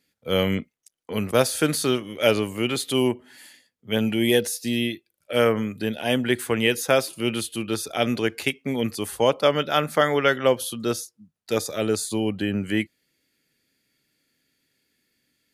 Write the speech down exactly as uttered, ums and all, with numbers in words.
Ähm, und was findest du, also würdest du, wenn du jetzt die ähm, den Einblick von jetzt hast, würdest du das andere kicken und sofort damit anfangen oder glaubst du, dass das alles so den Weg